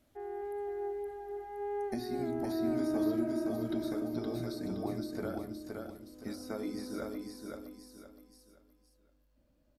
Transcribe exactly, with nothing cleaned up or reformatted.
Es imposible saber cuántos actores se encuentra esa isla, isla, isla.